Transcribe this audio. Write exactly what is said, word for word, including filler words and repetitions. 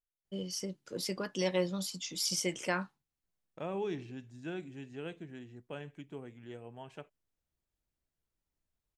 Et c'est c'est quoi les raisons si tu si c'est le cas? Ah oui, je disais, je dirais que je, je prends plutôt régulièrement chaque